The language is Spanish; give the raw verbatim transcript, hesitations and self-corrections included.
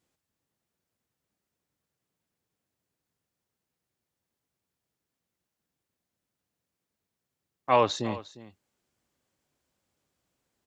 Oh, sí.